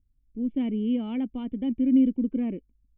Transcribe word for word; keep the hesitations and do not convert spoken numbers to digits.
பூசாரி ஆளை பார்த்துதான் திருநீர் குடுக்கறாரு.